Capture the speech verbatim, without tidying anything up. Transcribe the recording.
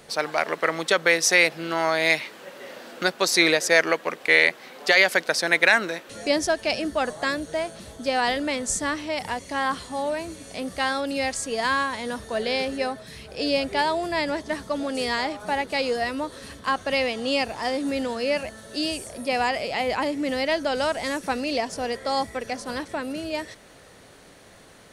salvarlo, pero muchas veces no es, no es posible hacerlo porque ya hay afectaciones grandes. Pienso que es importante llevar el mensaje a cada joven, en cada universidad, en los colegios y en cada una de nuestras comunidades para que ayudemos a prevenir, a disminuir y llevar a disminuir el dolor en las familias, sobre todo porque son las familias